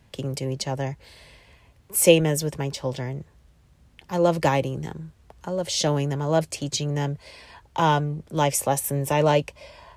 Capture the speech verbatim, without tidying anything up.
talking to each other. Same as with my children. I love guiding them. I love showing them. I love teaching them um, life's lessons. I like